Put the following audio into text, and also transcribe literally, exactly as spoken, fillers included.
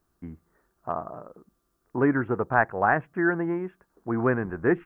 uh, leaders of the pack last year in the East. We went into this